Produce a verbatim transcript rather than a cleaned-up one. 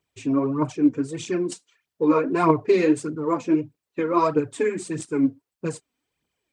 on Russian positions, although it now appears that the Russian Tirada two system has